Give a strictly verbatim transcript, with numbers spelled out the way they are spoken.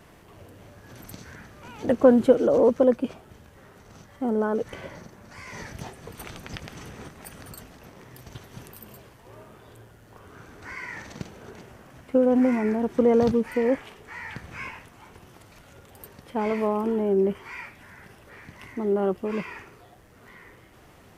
అంటే కొంచెం లోపలికి వెళ్ళాలి. చూడండి మందార పూలు ఎలా పూసాయో, చాలా బాగున్నాయండి మందార పూలు.